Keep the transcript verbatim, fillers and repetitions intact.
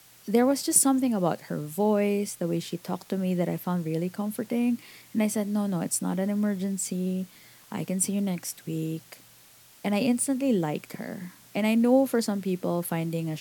There was just something about her voice, the way she talked to me that I found really comforting. And I said, no, no, it's not an emergency. I can see you next week. And I instantly liked her. And I know for some people, finding a